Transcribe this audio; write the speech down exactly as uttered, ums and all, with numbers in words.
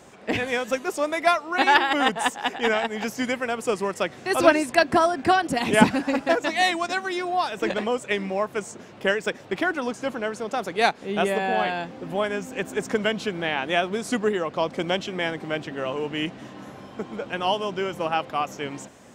And you know, it's like this one, they got rain boots. You know, and you just do different episodes where it's like this oh, one, he's got colored contacts. Yeah, it's like, hey, whatever you want. It's like the most amorphous character. It's like the character looks different every single time. It's like, yeah, that's yeah. the point. The point is, it's it's Convention Man. Yeah, with a superhero called Convention Man and Convention Girl, who will be, and all they'll do is they'll have costumes.